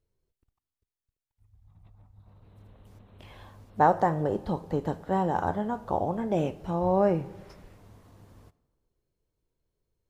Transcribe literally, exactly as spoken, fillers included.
Bảo tàng mỹ thuật thì thật ra là ở đó nó cổ nó đẹp thôi.